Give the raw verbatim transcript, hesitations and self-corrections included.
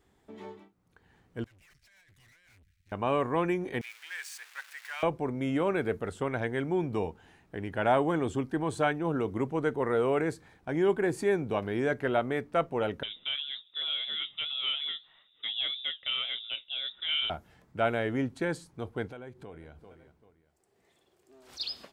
El llamado running en inglés es practicado por millones de personas en el mundo. En Nicaragua, en los últimos años, los grupos de corredores han ido creciendo a medida que la meta por alcanzar. Dana de Vilches nos cuenta la historia.